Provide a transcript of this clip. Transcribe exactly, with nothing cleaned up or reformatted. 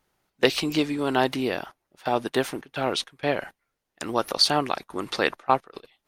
They can give you an idea of how the different guitars compare and what they'll sound like when played properly.